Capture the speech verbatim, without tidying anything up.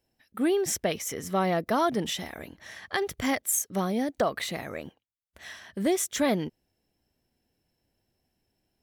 green spaces via garden sharing, and pets via dog sharing. This trend